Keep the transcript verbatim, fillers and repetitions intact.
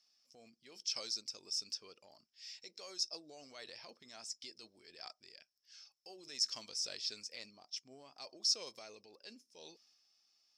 platform you've chosen to listen to it on. It goes a long way to helping us get the word out there. All these conversations and much more are also available in full